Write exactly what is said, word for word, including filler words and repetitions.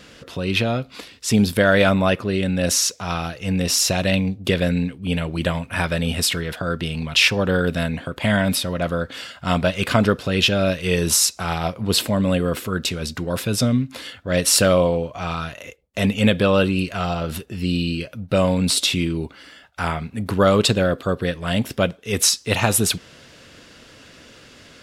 Plasia seems very unlikely in this uh, in this setting, given, you know, we don't have any history of her being much shorter than her parents or whatever. Um, but achondroplasia is uh, was formerly referred to as dwarfism, right? So uh, an inability of the bones to um, grow to their appropriate length, but it's it has this